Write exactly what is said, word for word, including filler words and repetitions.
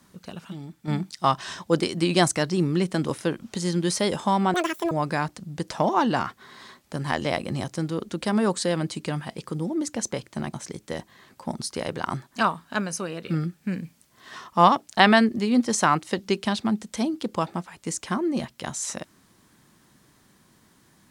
i alla fall. Mm, mm, ja, och det, det är ju ganska rimligt ändå, för precis som du säger, har man förmåga att betala den här lägenheten, då, då kan man ju också även tycka de här ekonomiska aspekterna är ganska lite konstiga ibland. Ja, ja men så är det ju. Mm. Mm. Ja, men det är ju intressant, för det kanske man inte tänker på att man faktiskt kan nekas